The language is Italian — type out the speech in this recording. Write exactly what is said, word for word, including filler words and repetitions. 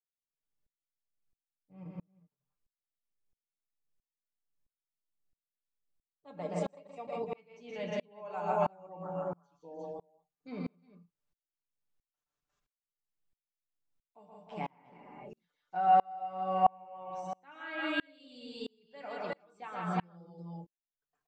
Vabbè, diciamo che è un pochettino il tuo lavoro romantico. Mm. Ok. Uh, stai però iniziando